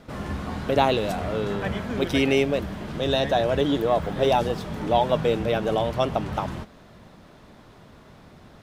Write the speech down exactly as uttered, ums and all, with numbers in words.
ไม่ได้เลยอ่ะเออเมื่อกี้นี้ไม่ไม่แน่ใจว่าได้ยินหรือเปล่าผมพยายามจะร้องกับเบนพยายามจะร้องท่อนต่ำๆ